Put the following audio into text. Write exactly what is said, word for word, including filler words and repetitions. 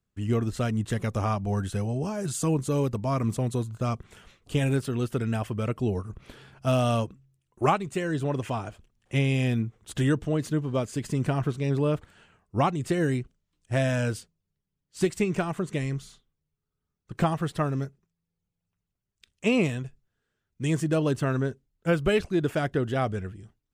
If you go to the site and you check out the hot board, you say, well, why is so-and-so at the bottom and so-and-so at the top? Candidates are listed in alphabetical order. Uh, Rodney Terry is one of the five. And to your point, Snoop, about sixteen conference games left, Rodney Terry has sixteen conference games, the conference tournament, and the N C double A tournament as basically a de facto job interview.